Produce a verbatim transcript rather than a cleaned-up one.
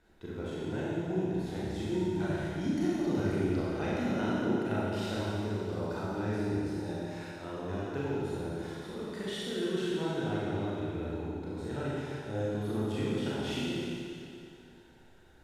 というかその意外と多いんですね。自分が言いたいことだけ言うと、相手が何をあの聞きたがっているのかを考えずにですね、あのやってもですね、それは決してよろしくないんじゃないかなというふうに思ってます。やはり、えーと、その従者の指示